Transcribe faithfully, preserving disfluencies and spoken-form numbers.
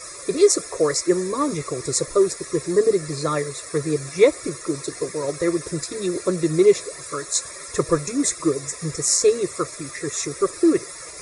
It is, of course, illogical to suppose that with limited desires for the objective goods of the world, there would continue undiminished efforts to produce goods and to save for future superfluity.